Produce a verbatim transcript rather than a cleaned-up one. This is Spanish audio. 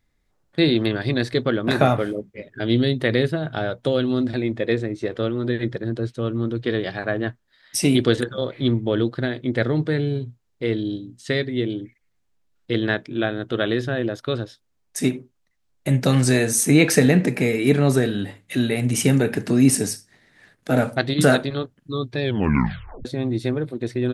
Sí, me imagino, es que por lo mismo, por Ajá. lo que a mí me interesa, a todo el mundo le interesa, y si a todo el mundo le interesa, entonces todo el mundo quiere viajar allá. Y Sí, pues eso involucra, interrumpe el, el ser y el, el nat- la naturaleza de las cosas. sí. Entonces, sí, excelente que irnos del, el- en diciembre que tú dices. Para, A o ti, a ti sea, no, no te molesta en diciembre, porque es que yo